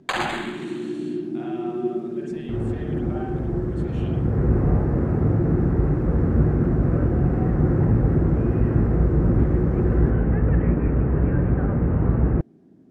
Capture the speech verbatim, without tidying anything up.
Let's say favorite band or musician.